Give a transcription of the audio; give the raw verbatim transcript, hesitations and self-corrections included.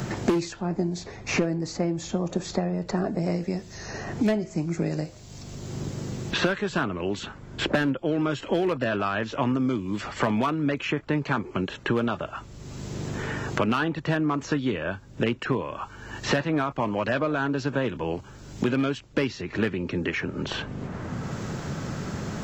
beast wagons showing the same sort of stereotype behaviour. Many things, really. Circus animals spend almost all of their lives on the move from one makeshift encampment to another. For nine to ten months a year, they tour, setting up on whatever land is available with the most basic living conditions.